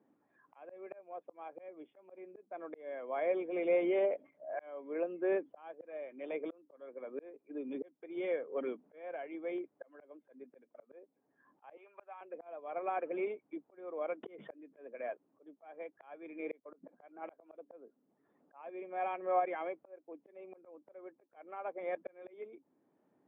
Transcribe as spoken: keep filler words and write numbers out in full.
அதைவிட மோசமாக விஷமறிந்து தன்னுடைய வயல்களிலேயே விழுந்து சாகிற நிலைகளும் தொடர்கிறது. இது மிகப்பெரிய ஒரு பேரழிவை தமிழகம் சந்தித்திருக்கிறது. ஐம்பது ஆண்டு கால வரலாறுகளில் இப்படி ஒரு வறட்சியை சந்தித்தது கிடையாது. குறிப்பாக காவிரி நீரை கொடுத்த கர்நாடகம் மறுத்தது. காவிரி மேலாண்மை வாரியம் அமைப்பதற்கு உச்ச நீதிமன்றம் உத்தரவிட்டு கர்நாடகம் ஏற்ற நிலையில்